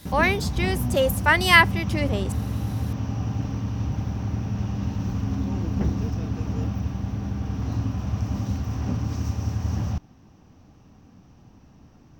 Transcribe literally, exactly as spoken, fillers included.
Orange juice tastes funny after toothpaste.